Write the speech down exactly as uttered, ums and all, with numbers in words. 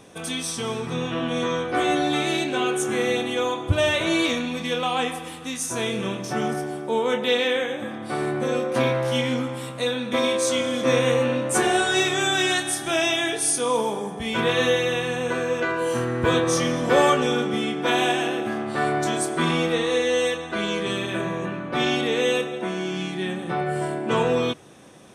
To show them you're really not scared, you're playing with your life. This ain't no truth or dare. They'll kick you and beat you, then tell you it's fair. So beat it, but you wanna be bad. Just beat it, beat it, beat it, beat it. No.